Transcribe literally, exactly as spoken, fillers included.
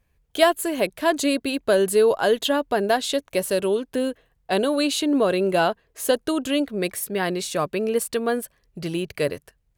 کیٛاہ ژٕ ہٮ۪ککھا جے پی پَلَزیو الٹرٛا پنداہ شیتھ کیسِرول تہٕ innovation moringa sattu drink mix میاٛنہِ shopping list منٛزٕ ڈلیٹ کٔرِتھ ؟